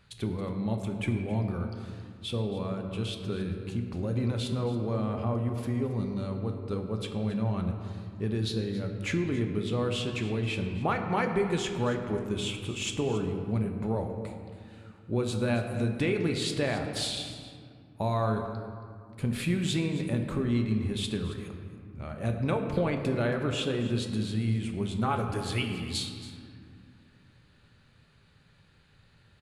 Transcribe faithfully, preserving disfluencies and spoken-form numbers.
to a month or two longer. So uh, just uh, keep letting us know uh, how you feel and uh, what uh, what's going on. It is a uh, truly a bizarre situation. My, my biggest gripe with this story when it broke was that the daily stats are confusing and creating hysteria. Uh, at no point did I ever say this disease was not a disease.